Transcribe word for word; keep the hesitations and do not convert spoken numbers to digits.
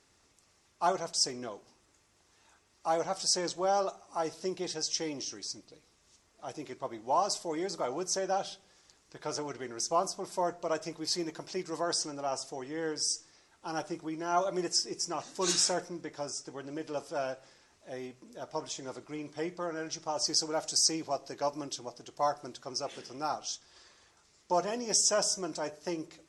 I would have to say no. I would have to say as well, I think it has changed recently. I think it probably was four years ago, I would say that, because I would have been responsible for it, but I think we've seen a complete reversal in the last four years. And I think we now, I mean, it's, it's not fully certain because we're in the middle of uh, a, a publishing of a green paper on energy policy, so we'll have to see what the government and what the department comes up with on that. But any assessment, I think,